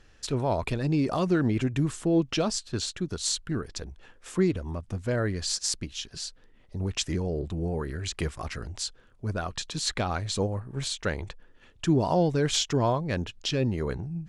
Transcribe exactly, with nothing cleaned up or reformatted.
Least of all can any other meter do full justice to the spirit and freedom of the various speeches, in which the old warriors give utterance, without disguise or restraint, to all their strong and genuine